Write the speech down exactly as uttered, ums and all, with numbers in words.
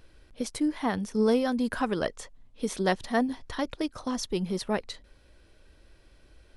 His two hands lay on the coverlet, his left hand tightly clasping his right.